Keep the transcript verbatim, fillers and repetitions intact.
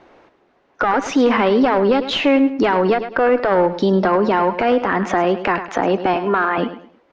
嗰次喺又一村又一居道見到有雞蛋仔格仔餅賣